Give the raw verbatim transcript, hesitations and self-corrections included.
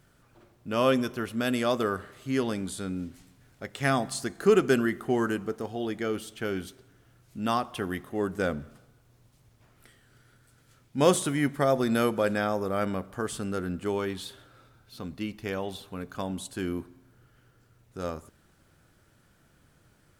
knowing that there's many other healings and accounts that could have been recorded, but the Holy Ghost chose not to record them. Most of you probably know by now that I'm a person that enjoys some details when it comes to the